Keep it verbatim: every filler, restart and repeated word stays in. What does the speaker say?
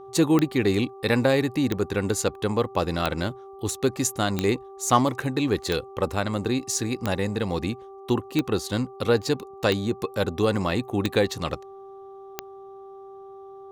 ഉച്ചകോടിക്കിടയിൽ രണ്ടായിരത്തി ഇരുപത്തിരണ്ട് സെപ്റ്റംബർ പതിനാറിന് ഉസ്ബെക്കിസ്ഥാനിലെ സമർഖണ്ഡിൽ വെച്ച് പ്രധാനമന്ത്രി ശ്രീ നരേന്ദ്ര മോദി തുർക്കി പ്രസിഡന്റ് റജബ് തയ്യിപ് എർദ്വാനുമായി കൂടിക്കാഴ്ച നടത്തും.